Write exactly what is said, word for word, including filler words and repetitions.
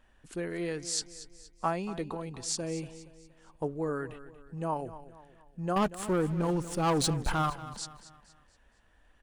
If there is, I ain't a-going to say a word. No, not for no thousand pounds.